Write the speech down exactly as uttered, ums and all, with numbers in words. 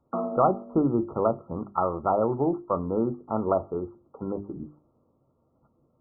Guides to the collection are available from News and Letters committees.